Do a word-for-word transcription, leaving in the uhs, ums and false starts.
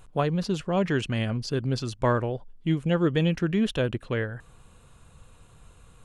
"Why, Missus Rogers, ma'am," said Missus Bartle, "you've never been introduced, I declare."